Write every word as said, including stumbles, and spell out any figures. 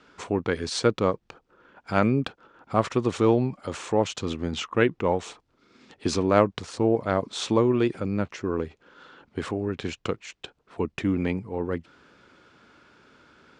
Ford Bay is set up, and, after the film of frost has been scraped off, is allowed to thaw out slowly and naturally before it is touched for tuning or regulation.